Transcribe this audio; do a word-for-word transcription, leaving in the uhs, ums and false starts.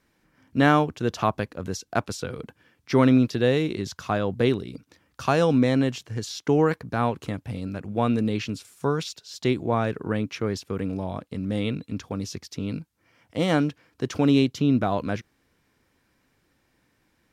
Now to the topic of this episode. Joining me today is Kyle Bailey. Kyle managed the historic ballot campaign that won the nation's first statewide ranked choice voting law in Maine in twenty sixteen, and the twenty eighteen ballot measure.